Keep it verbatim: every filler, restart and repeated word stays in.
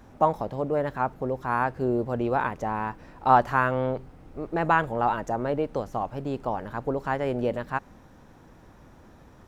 ต้องขอโทษด้วยนะครับคุณลูกค้าคือพอดีว่าอาจจะทางแม่บ้านของเราอาจจะไม่ได้ตรวจสอบให้ดีก่อนนะครับคุณลูกค้าใจเย็นๆนะครับ